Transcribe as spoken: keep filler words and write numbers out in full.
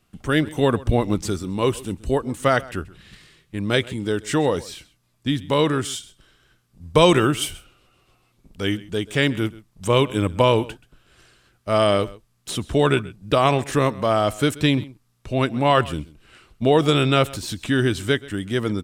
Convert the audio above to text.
Supreme Court appointments as the most important factor in making their choice. These voters, voters, they they came to vote in a boat, uh, supported Donald Trump by a fifteen-point margin, more than enough to secure his victory given the